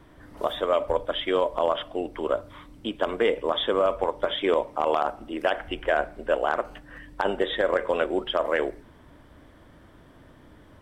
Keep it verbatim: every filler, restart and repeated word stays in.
la seva aportació a l'escultura i també la seva aportació a la didàctica de l'art han de ser reconeguts arreu.